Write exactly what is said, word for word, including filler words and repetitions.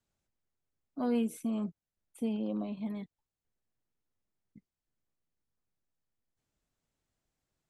Uy, sí, sí, muy genial.